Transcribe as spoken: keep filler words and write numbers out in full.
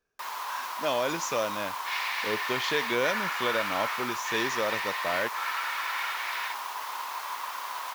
Não, olha só, né? Eu tô chegando em Florianópolis, seis horas da tarde.